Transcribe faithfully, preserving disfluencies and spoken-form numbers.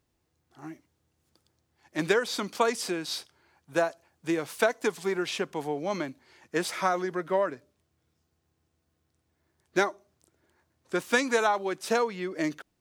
All right? And there's some places that the effective leadership of a woman is highly regarded. Now, the thing that I would tell you, and